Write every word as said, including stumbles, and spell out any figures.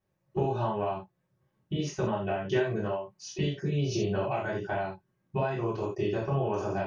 ボーハンは、イーストマンらギャングのスピークイージーの上がりから賄賂を取っていたとも噂され